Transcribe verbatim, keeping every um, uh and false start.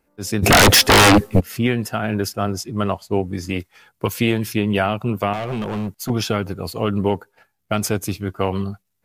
Das sind Leitstellen in vielen Teilen des Landes immer noch so, wie sie vor vielen, vielen Jahren waren. Und zugeschaltet aus Oldenburg, ganz herzlich willkommen,